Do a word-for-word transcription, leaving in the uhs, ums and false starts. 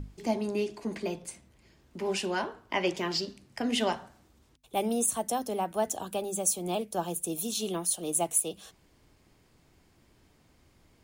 Étaminée complète. Bourgeois avec un J comme joie. L'administrateur de la boîte organisationnelle doit rester vigilant sur les accès